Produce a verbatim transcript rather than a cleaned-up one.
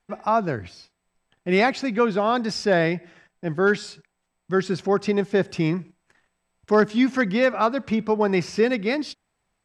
others. And he actually goes on to say in verse verses fourteen and fifteen, for if you forgive other people when they sin against